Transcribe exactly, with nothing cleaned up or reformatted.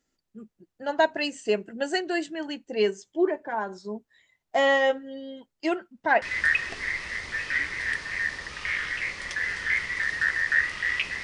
não dá para ir sempre, mas em dois mil e treze, por acaso, um, eu... Pá,